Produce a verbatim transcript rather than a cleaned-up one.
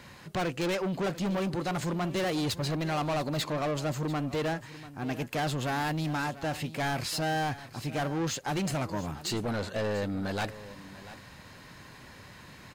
perquè bé, un col·lectiu molt important a Formentera i especialment a la Mola com és Colgadors de Formentera, en aquest cas us ha animat a ficar-se, a ficar-vos a dins de la cova. Sí, bueno, eh, l'acte